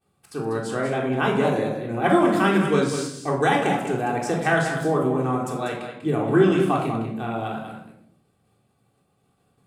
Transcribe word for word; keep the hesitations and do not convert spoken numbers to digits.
to words, right? I mean, I get it. You know, everyone kind of was a wreck after that, except Harrison Ford, who went on to, like, you know, really fucking uh,